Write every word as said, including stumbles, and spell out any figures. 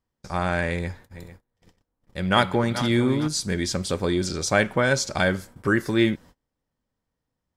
I am not going to use. Maybe some stuff I'll use as a side quest. I've briefly